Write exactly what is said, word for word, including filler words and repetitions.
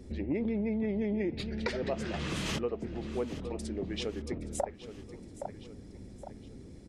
Never stop. A lot of people, when it comes to innovation, they think it's section, they think it's section, they think it's section.